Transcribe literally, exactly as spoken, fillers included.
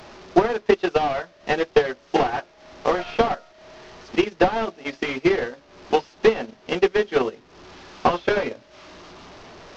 where the pitches are and if they're flat or sharp. These dials that you see here will spin individually. I'll show you.